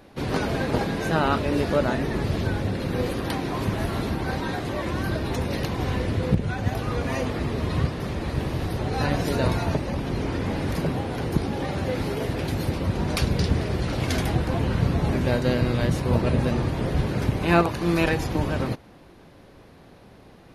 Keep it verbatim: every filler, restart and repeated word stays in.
Sa aking likuran. Ayan sila. Nagdadala ng rice cooker dun. May hawak ng may rice cooker.